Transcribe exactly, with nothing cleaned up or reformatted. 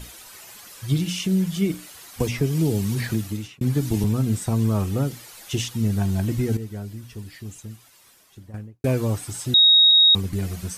Girişimci başarılı olmuş ve girişimde bulunan insanlarla çeşitli nedenlerle bir araya geldiğini çalışıyorsun. İşte dernekler vasıtasıyla bir aradasın.